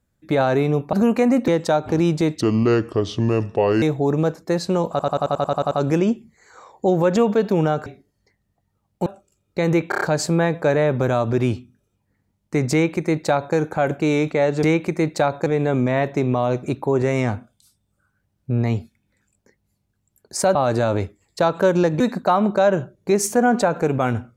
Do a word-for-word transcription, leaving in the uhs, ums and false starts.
प्यारी नूं गुरु कहंदे ते चाकरी जे चले खसमे पाए हुरमत तिसनो अगली ओ वजो पे तू ना कहंदे खसमे करे बराबरी ते जे किते चाकर खड़ के ये कह जे किते चाकर ना मैं ते मालिक इको जिहे हां नहीं सद आ जावे चाकर लगे एक काम कर किस तरह चाकर बन